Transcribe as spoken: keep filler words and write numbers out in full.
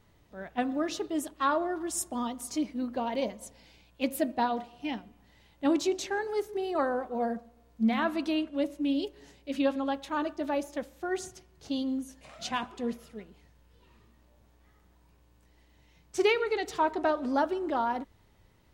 And worship is our response to who God is. It's about him. Now, would you turn with me or, or navigate with me, if you have an electronic device, to First Kings chapter three. Today we're going to talk about loving God